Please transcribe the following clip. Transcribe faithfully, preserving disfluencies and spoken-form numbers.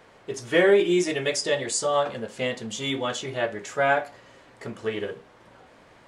It's very easy to mix down your song in the Phantom G once you have your track completed.